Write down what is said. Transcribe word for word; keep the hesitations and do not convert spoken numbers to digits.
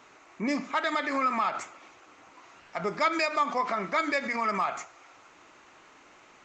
ni hadama di wala mati abe gambe banko kan gambe bi wala mati